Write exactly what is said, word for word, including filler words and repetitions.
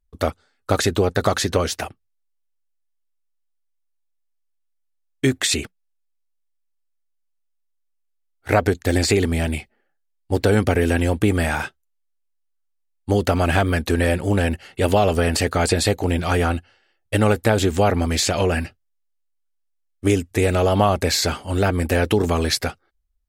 kaksituhattakaksitoista. Yksi. Räpyttelen silmiäni, mutta ympärilläni on pimeää. Muutaman hämmentyneen unen ja valveen sekaisen sekunnin ajan en ole täysin varma, missä olen. Vilttien ala maatessa on lämmintä ja turvallista,